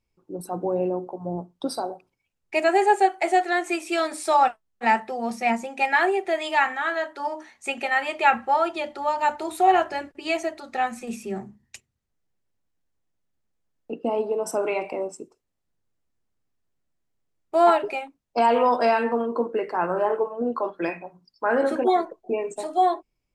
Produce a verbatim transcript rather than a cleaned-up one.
los abuelos, como tú sabes. Que entonces esa, esa transición sola, tú, o sea, sin que nadie te diga nada, tú, sin que nadie te apoye, tú hagas tú sola, tú empieces tu transición. Y que ahí yo no sabría qué decir. Porque, Es algo, es algo muy complicado, es algo muy complejo. Más de lo que la supongo, gente piensa. supongo,